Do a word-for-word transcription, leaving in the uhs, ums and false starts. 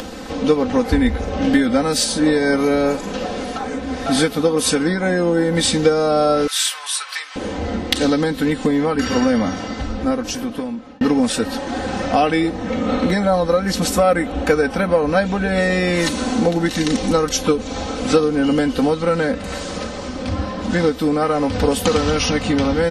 Dobar protivnik bio danas jer izuzetno dobro serviraju i mislim da su sa tim elementom njihovim imali problema, naročito u tom drugom setu. Ali generalno odradili smo stvari kada je trebalo najbolje i mogu biti naročito zadovoljni elementom odbrane. Bilo je tu naravno prostora na još nekim elementima.